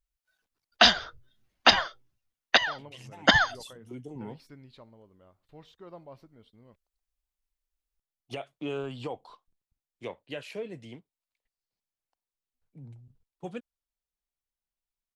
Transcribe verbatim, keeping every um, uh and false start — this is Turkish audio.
Anlamadım ben. Yok hayır. Duydun mu? Demek istediğini hiç anlamadım ya. Foursquare'dan bahsetmiyorsun değil mi? Ya e, yok. Yok. Ya şöyle diyeyim. Popüler